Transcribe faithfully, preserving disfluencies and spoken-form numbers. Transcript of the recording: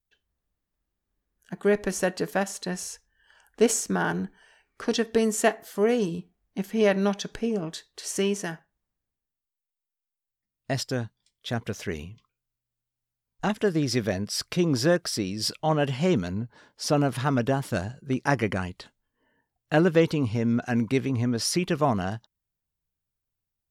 Agrippa said to Festus, "This man could have been set free if he had not appealed to Caesar." Esther chapter three. After these events, King Xerxes honoured Haman, son of Hammedatha the Agagite, elevating him and giving him a seat of honour